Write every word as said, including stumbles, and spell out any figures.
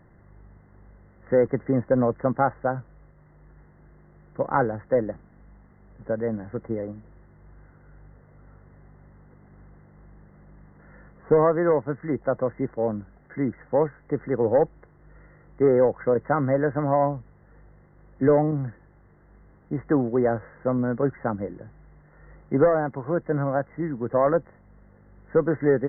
Säkert finns det något som passar på alla ställen utav denna sortering. Så har vi då förflyttat oss ifrån Flygsfors till Flerohopp. Det är också ett samhälle som har lång historia som brukssamhälle. I början på sjuttonhundratjugotalet så beslöt